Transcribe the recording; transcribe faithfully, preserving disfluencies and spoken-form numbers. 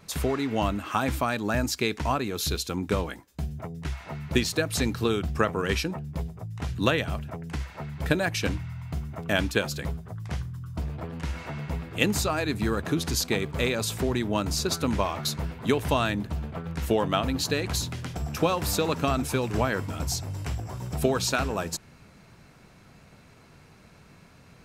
forty-one hi-fi landscape audio system going. These steps include preparation, layout, connection, and testing. Inside of your Acoustascape A S forty-one system box, you'll find four mounting stakes, twelve silicon-filled wired nuts, four satellites,